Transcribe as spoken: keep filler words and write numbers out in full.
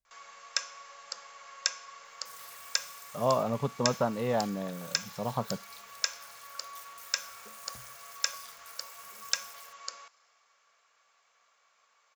اه انا كنت مثلا ايه يعني، بصراحه كانت.